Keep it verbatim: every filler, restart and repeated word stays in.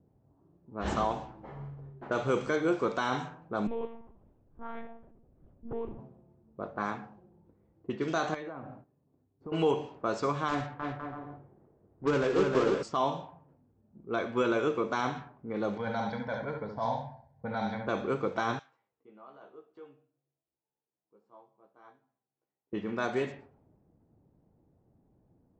và sáu. Tập hợp các ước của tám là một, hai, bốn và tám. Thì chúng ta thấy rằng số một và số hai vừa là ước của sáu lại vừa là ước của tám, nghĩa là vừa nằm trong tập ước của sáu vừa nằm trong tập ước của tám, thì nó là ước chung của sáu và tám. Thì chúng ta viết